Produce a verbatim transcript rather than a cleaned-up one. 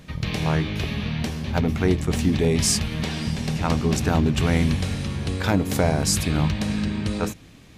I haven't played for a few days. It kind of goes down the drain kind of fast, you know. Just